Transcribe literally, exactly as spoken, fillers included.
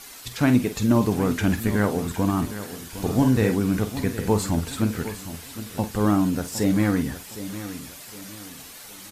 trying to get to know the world, trying to figure out what was going on. But one day we went up to get the bus home to Swinford, up around that same area.